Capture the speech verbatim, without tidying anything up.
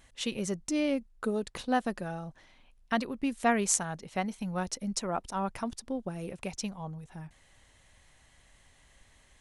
She is a dear, good, clever girl, and it would be very sad if anything were to interrupt our comfortable way of getting on with her.